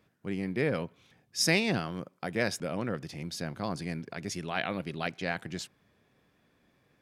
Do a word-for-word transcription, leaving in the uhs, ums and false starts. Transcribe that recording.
What are you going to do? Sam, I guess the owner of the team, Sam Collins, again, I guess he liked, I don't know if he liked Jack or just